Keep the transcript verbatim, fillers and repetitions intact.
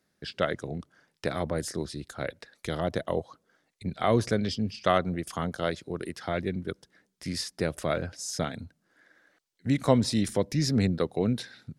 Steigerung der Arbeitslosigkeit. Gerade auch in ausländischen Staaten wie Frankreich oder Italien wird dies der Fall sein. Wie kommen Sie vor diesem Hintergrund